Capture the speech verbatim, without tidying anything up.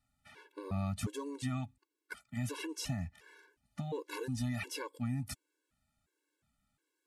어, 조정 지역에서 한 채, 또 다른 지역에 한 채 갖고 있는